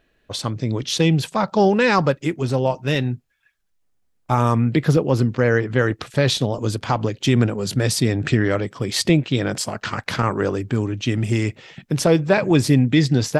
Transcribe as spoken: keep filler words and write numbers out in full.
or something, which seems fuck all now, but it was a lot then. Um, because it wasn't very, very professional. It was a public gym and it was messy and periodically stinky. And it's like, I can't really build a gym here. And so that was in business. That